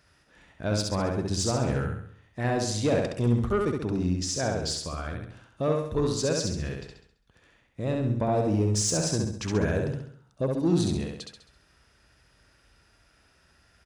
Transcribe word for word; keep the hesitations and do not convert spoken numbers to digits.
as by the desire, as yet imperfectly satisfied, of possessing it, and by the incessant dread of losing it.